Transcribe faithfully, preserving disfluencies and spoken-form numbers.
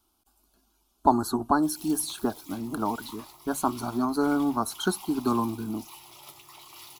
"Pomysł pański jest świetny, milordzie, ja sam zawiążę was wszystkich do Londynu."